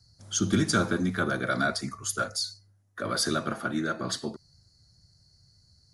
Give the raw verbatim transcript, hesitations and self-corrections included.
S'utilitza la tècnica de granats incrustats, que va ser la preferida pels pobles.